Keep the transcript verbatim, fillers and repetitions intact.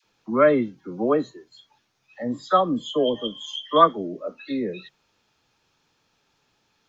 raised voices, and some sort of struggle appeared.